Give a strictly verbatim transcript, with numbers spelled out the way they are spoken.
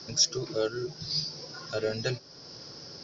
Next to Earl Arundel